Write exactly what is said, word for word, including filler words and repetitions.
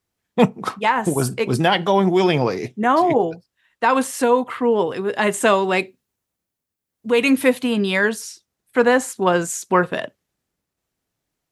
Yes. was, it, was not going willingly. No, Jesus. That was so cruel. It was I, so like waiting fifteen years for this was worth it.